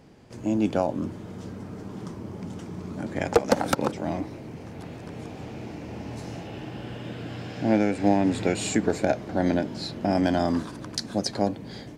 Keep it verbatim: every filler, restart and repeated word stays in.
Andy Dalton. Okay, I thought the high school was wrong. One of those ones, those super fat permanents. Um, and um, what's it called?